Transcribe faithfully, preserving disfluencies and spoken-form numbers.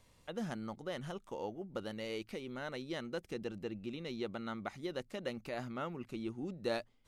adaha noqdeen halka ugu badan ee ay ka imaanayaan dadka dardargelinaya banaanbaxyada ka dhanka ah maamulka Yahuudda